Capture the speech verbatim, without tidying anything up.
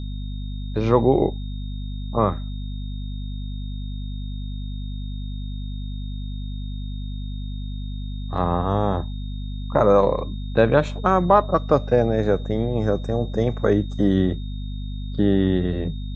Você jogou. Ah. Ah. Cara, deve achar barato até, né? Já tem, já tem um tempo aí que, que